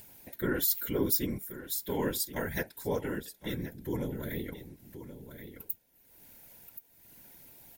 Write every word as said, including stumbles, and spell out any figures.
Edgar's clothing stores are headquartered in Bulawayo.